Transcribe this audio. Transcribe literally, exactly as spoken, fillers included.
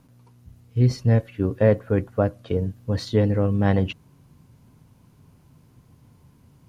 His nephew Edward Watkin was general manager.